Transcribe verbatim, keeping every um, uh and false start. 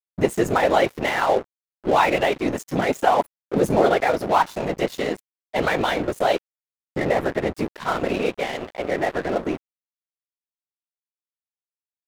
this is my life now. Why did I do this to myself? It was more like I was washing the dishes, and my mind was like, you're never going to do comedy again, and you're never going to leave